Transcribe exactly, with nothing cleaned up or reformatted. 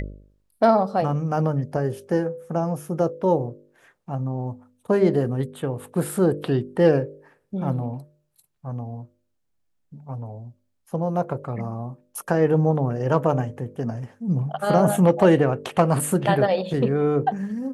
ああ、はな、い。なのに対して、フランスだと、あの、トイレの位置を複数聞いて、うん。あの、あの、あの、その中から使えるものを選ばないといけない。もうフランスああ、のトイレは汚すぎるって汚い。いう